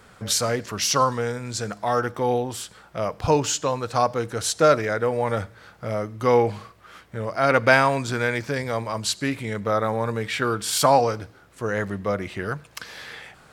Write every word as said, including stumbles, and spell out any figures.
website for sermons and articles, uh, posts on the topic of study. I don't want to uh, go, you know, out of bounds in anything I'm, I'm speaking about. I want to make sure it's solid for everybody here.